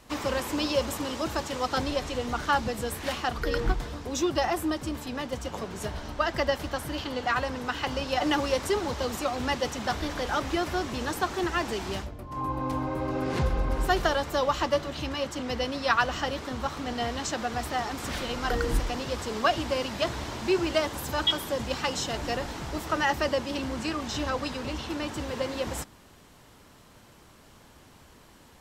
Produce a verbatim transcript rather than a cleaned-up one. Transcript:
الرسمي باسم الغرفة الوطنية للمخابز سلاح رقيق وجود أزمة في مادة الخبز، وأكد في تصريح للإعلام المحلي أنه يتم توزيع مادة الدقيق الأبيض بنسق عادي. سيطرت وحدات الحماية المدنية على حريق ضخم نشب مساء أمس في عمارة سكنية وإدارية بولاية صفاقس بحي شاكر، وفق ما أفاد به المدير الجهوي للحماية المدنية.